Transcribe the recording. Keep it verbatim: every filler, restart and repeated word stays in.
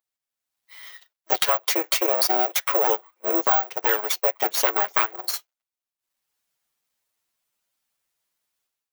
The top two teams in each pool move on to their respective semifinals.